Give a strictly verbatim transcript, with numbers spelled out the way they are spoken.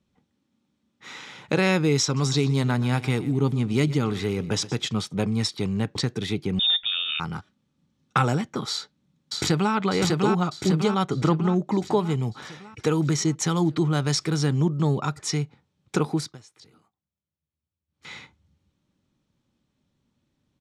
Révy samozřejmě na nějaké úrovni věděl, že je bezpečnost ve městě nepřetržitě m***ána. Ale letos převládla jeho touha udělat drobnou klukovinu, kterou by si celou tuhle veskrze nudnou akci trochu zpestřil.